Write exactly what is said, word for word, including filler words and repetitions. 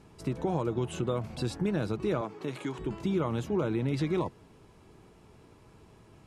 kohale kutsuda, sest mine sa tea, ehk juhtub tiirane suleline isegi lapp.